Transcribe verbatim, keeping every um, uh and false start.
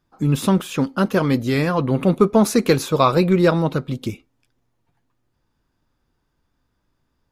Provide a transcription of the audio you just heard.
une sanction intermédiaire dont on peut penser qu'elle sera régulièrement appliquée.